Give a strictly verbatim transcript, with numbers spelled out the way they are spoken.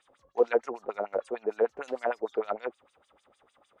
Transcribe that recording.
ஒரு லெட்டர் கொடுத்துருக்காங்க. ஸோ இந்த லெட்டர் வந்து மேலே கொடுத்துருக்காங்க.